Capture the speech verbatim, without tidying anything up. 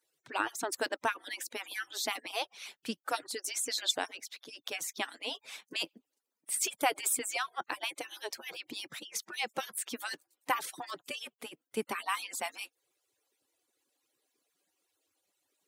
place, en tout cas de par mon expérience, jamais. Puis comme tu dis, c'est juste leur expliquer qu'est-ce qu'il y en est. Mais si ta décision à l'intérieur de toi, elle est bien prise, peu importe ce qui va t'affronter, tu es à l'aise avec.